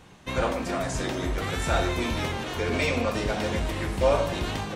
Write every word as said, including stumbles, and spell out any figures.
però continuano ad essere quelli più apprezzati, quindi per me uno dei cambiamenti più forti